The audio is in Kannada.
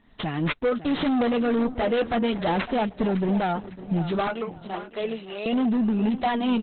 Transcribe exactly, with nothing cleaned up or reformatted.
ಟ್ರಾನ್ಸ್ಪೋರ್ಟೇಷನ್ ಬೆಲೆಗಳು ಪದೇ ಪದೇ ಜಾಸ್ತಿ ಆಗ್ತಿರೋದ್ರಿಂದ ನಿಜವಾಗ್ಲೂ ನನ್ನ ಕೈಲಿ ಏನು ದುಡ್ಡು ಉಳಿತಾನೇ